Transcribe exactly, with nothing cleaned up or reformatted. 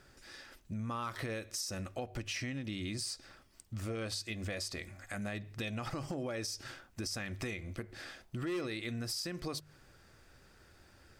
markets and opportunities versus investing. And they, they're not always the same thing. But really, in the simplest